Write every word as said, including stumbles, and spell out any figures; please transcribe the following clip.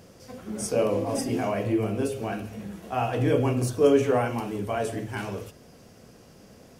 So I'll see how I do on this one. Uh, I do have one disclosure. I'm on the advisory panel of